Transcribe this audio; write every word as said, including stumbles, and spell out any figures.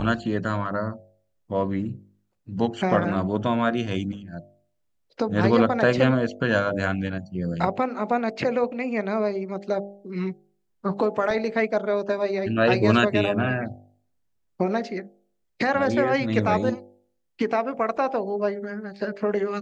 होना चाहिए था हमारा हॉबी बुक्स पढ़ना, हाँ। वो तो हमारी है ही नहीं यार। तो मेरे भाई को अपन लगता है कि अच्छे हमें इस पे ज्यादा ध्यान देना चाहिए भाई। अपन अपन अच्छे लोग नहीं है ना भाई, मतलब हम्म, कोई पढ़ाई लिखाई कर रहे होते हैं भाई, आई भाई आईएएस होना वगैरह चाहिए ना में यार। होना चाहिए। खैर वैसे भाई आईएएस नहीं किताबें भाई। किताबें पढ़ता तो हूँ भाई मैं, वैसे थोड़ी बहुत।